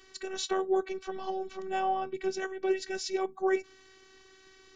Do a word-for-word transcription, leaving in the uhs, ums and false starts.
is going to start working from home from now on because everybody's going to see how great